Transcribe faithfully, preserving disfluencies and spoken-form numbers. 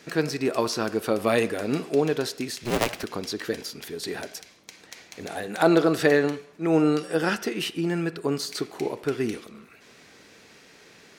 können Sie die Aussage verweigern, ohne dass dies direkte Konsequenzen für Sie hat. In allen anderen Fällen, nun rate ich Ihnen, mit uns zu kooperieren.